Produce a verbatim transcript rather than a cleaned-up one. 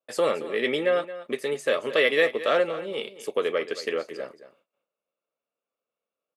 そうなんだよね。で、みんな別にさ、本当はやりたいことあるのに、そこでバイトしてるわけじゃん。